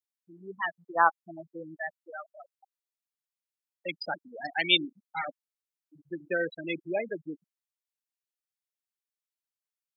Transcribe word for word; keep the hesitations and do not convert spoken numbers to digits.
you have the option of doing that throughout WhatsApp. Exactly. I, I mean, uh, there's an A P I that you